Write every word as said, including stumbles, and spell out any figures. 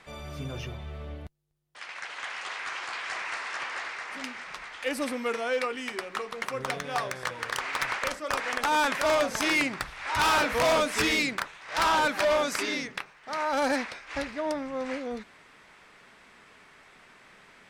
sino yo. Eso es un verdadero líder, loco, un fuerte aplauso. Eso es lo que necesitamos. ¡Alfonsín! ¡Alfonsín! ¡Alfonsín! ¡Ay! ¡Ay, cómo!